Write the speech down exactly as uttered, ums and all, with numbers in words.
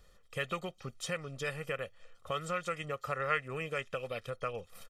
개도국 부채 문제 해결에 건설적인 역할을 할 용의가 있다고 밝혔다고